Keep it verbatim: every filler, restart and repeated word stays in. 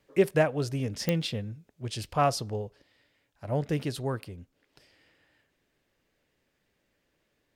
if that was the intention, which is possible, I don't think it's working.